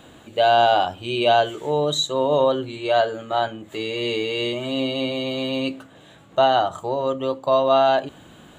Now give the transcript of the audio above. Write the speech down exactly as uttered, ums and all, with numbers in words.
hiyal usul hiyal mantik. Fakhud qawaid